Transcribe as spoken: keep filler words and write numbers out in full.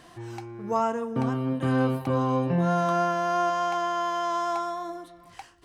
What a wonderful world.